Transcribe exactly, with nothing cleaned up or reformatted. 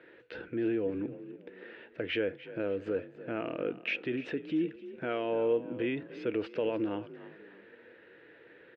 milionů. Takže ze čtyřiceti by se dostala na